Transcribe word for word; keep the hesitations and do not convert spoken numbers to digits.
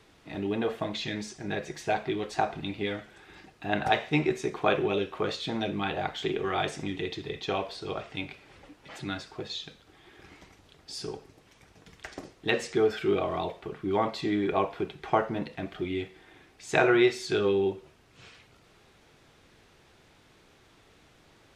and window functions, and that's exactly what's happening here. And I think it's a quite valid question that might actually arise in your day-to-day job, so I think it's a nice question. So let's go through our output. We want to output department employee salary, so